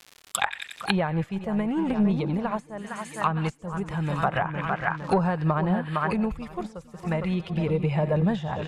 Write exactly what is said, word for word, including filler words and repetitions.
يعني في ثمانين بالمئة من العسل عم نستوردها من برا، وهذا معناه إنه في فرصة استثمارية كبيرة بهذا المجال.